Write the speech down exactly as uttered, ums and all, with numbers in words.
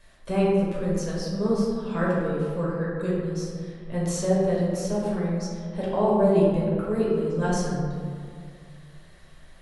thanked the princess most heartily for her goodness, and said that its sufferings had already been greatly lessened.